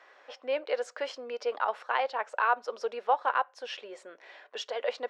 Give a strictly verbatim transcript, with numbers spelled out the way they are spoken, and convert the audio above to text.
Vielleicht nehmt ihr das Küchenmeeting auch freitags abends, um so die Woche abzuschließen. Bestellt euch eine